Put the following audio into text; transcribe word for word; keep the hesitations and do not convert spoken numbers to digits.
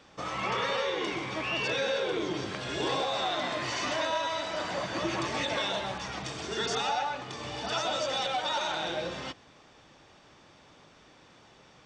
Chris